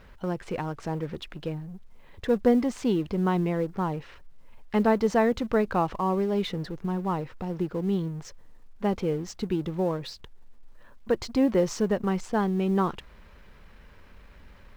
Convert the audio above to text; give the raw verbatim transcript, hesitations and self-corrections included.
Alexey Alexandrovitch began, "to have been deceived in my married life, and I desire to break off all relations with my wife by legal means, that is, to be divorced. But to do this so that my son may not